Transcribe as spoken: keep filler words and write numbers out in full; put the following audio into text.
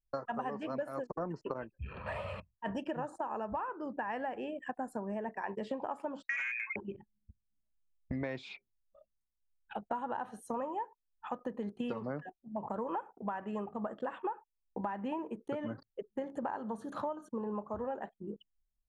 لا طب خلاص، هديك انا بس، اصلا مستعجل. هديك الرصة على بعض وتعالى ايه حتى هسويها لك عندي عشان انت اصلا مش هتسويها. ماشي. حطها بقى في الصينية، حط تلتين تمام. مكرونة وبعدين طبقة لحمة وبعدين تمام. التلت التلت بقى البسيط خالص من المكرونة الأخير.